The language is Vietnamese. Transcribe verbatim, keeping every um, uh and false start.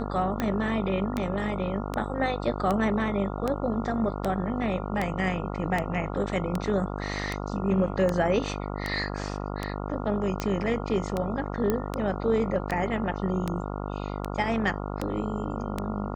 có ngày mai đến, ngày mai đến, và hôm nay chưa có ngày mai đến. Cuối cùng trong một tuần ngày bảy ngày thì bảy ngày tôi phải đến trường chỉ vì một tờ giấy. Tôi còn bị chửi lên chửi xuống các thứ, nhưng mà tôi được cái là mặt lì, chai mặt, tôi